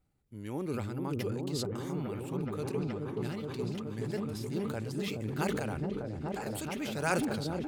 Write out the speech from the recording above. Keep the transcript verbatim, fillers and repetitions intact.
میون رہنما چھ أکس اہم منصوبہٕ خٲطرٕ میانہ ٹیمٕچ محنت تسلیم کرنس نش انکار کران تہٕ امہ سۭتۍ چھ مےٚ شرارت کھسان۔